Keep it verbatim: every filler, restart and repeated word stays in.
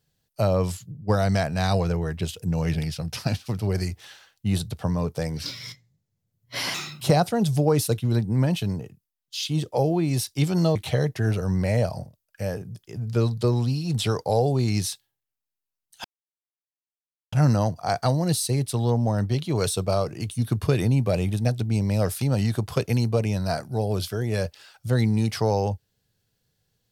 of where I'm at now, where, where it just annoys me sometimes with the way they use it to promote things. Catherine's voice, like you mentioned, she's always, even though characters are male, uh, the the leads are always, I don't know, I, I want to say it's a little more ambiguous about, you could put anybody, it doesn't have to be a male or female, you could put anybody in that role. It's very, uh, very neutral.